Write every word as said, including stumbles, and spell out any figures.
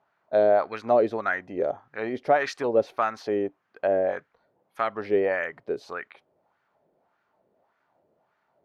uh, was not his own idea. He's trying to steal this fancy uh, Fabergé egg that's like